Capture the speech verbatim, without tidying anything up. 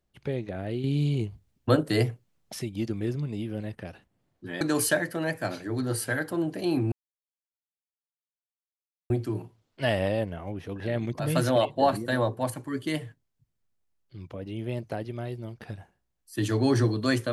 de pegar e Manter. seguir do mesmo nível, né, cara? É. Deu certo, né, cara? O jogo deu certo, não tem muito. É, não, o jogo já é muito Vai bem fazer uma feito ali, aposta aí, né? uma aposta por quê? Não pode inventar demais, não, cara. Você jogou o jogo dois